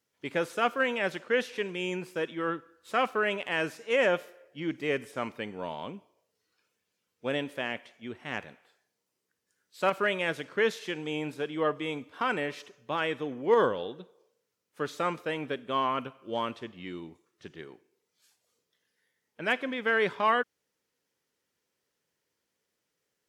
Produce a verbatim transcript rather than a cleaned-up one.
Because suffering as a Christian means that you're suffering as if you did something wrong, when in fact you hadn't. Suffering as a Christian means that you are being punished by the world for something that God wanted you to do. And that can be very hard.